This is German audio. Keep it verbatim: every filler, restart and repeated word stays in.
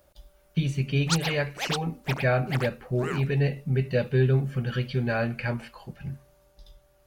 Diese Gegenreaktion begann in der Po-Ebene mit der Bildung von regionalen Kampfgruppen.